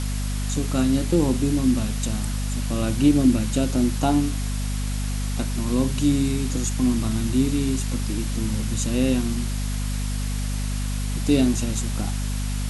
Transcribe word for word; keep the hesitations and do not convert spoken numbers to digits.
sukanya tuh hobi membaca, apalagi membaca tentang teknologi, terus pengembangan diri, seperti itu. Hobi saya yang itu yang saya suka.